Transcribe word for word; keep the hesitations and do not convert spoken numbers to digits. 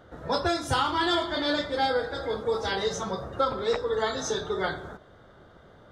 మొత్తం సామాన్య ఒక నెల కిరాయి పెడితే కొనుక్కోవచ్చు. ఆడేసిన మొత్తం రేకులు కానీ షెడ్లు కానీ